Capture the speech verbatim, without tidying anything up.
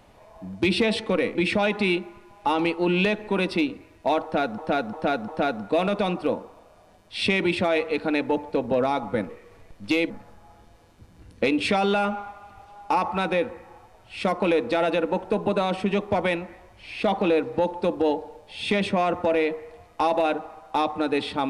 বিশেষ করে বিষয়টি আমি উল্লেখ করেছি অর্থাৎ গণতন্ত্র, সে বিষয়ে এখানে বক্তব্য রাখবেন, যে ইনশাআল্লাহ আপনাদের সকলের যারা যারা বক্তব্য দেওয়ার সুযোগ পাবেন সকলের বক্তব্য শেষ হওয়ার পরে আবার আপনাদের সামনে